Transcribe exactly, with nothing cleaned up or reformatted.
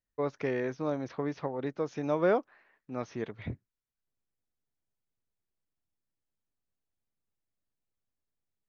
que es uno de mis hobbies favoritos. Si no veo, no sirve.